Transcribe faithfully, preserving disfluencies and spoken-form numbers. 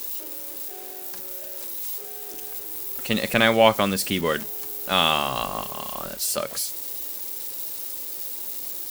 Can, can I walk on this keyboard? Ah, that sucks.